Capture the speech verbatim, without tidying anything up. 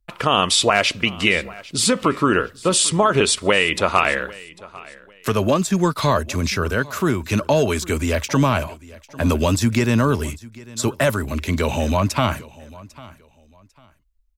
com slash begin. ZipRecruiter, the smartest way to hire. For the ones who work hard to ensure their crew can always go the extra mile, and the ones who get in early so everyone can go home on time.